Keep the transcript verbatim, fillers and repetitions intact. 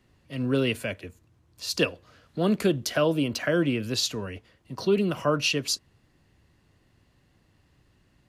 and really effective. Still, one could tell the entirety of this story, including the hardships